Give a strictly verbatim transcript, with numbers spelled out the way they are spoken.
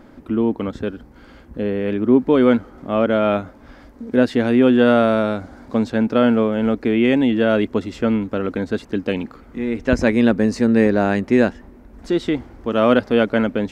el club, conocer eh, el grupo y bueno, ahora gracias a Dios ya concentrado en lo, en lo que viene y ya a disposición para lo que necesite el técnico. ¿Estás aquí en la pensión de la entidad? Sí, sí, por ahora estoy acá en la pensión.